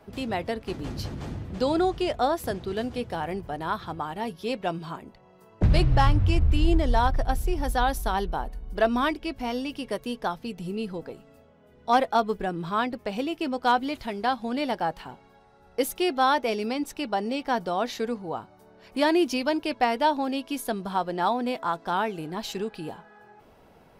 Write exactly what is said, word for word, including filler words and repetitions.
Anti matter के बीच दोनों के असंतुलन के कारण बना हमारा ये ब्रह्मांड। बिग बैंग के तीन लाख अस्सी हजार साल बाद ब्रह्मांड के फैलने की गति काफी धीमी हो गई और अब ब्रह्मांड पहले के मुकाबले ठंडा होने लगा था। इसके बाद एलिमेंट्स के बनने का दौर शुरू हुआ, यानी जीवन के पैदा होने की संभावनाओं ने आकार लेना शुरू किया।